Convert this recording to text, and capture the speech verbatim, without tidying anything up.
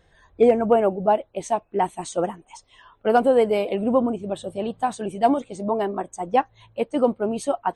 y ellos no pueden ocupar esas plazas sobrantes. Por lo tanto, desde el Grupo Municipal Socialista solicitamos que se ponga en marcha ya este compromiso a